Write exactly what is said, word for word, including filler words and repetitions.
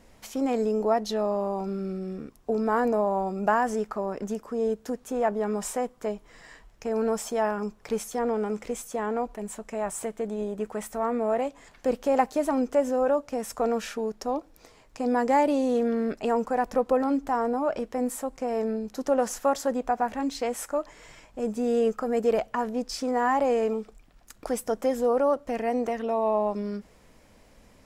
Fine il linguaggio um, umano basico di cui tutti abbiamo sete, che uno sia cristiano o non cristiano, penso che ha sete di, di questo amore, perché la Chiesa è un tesoro che è sconosciuto, che magari mh, è ancora troppo lontano, e penso che mh, tutto lo sforzo di Papa Francesco è di, come dire, avvicinare questo tesoro per renderlo mh,